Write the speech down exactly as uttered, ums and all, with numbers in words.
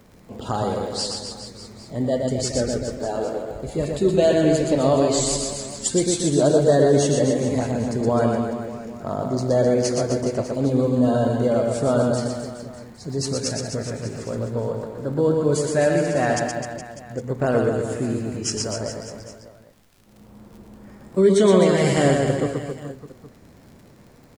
pliers, and that takes care of the battery. If you have two batteries, you can always switch to the other battery should anything happen to one. Uh, these batteries hardly take up any room now, and they are up front, so this works out perfectly for the boat. The boat goes fairly fast, the propeller with three pieces on it. Originally I had the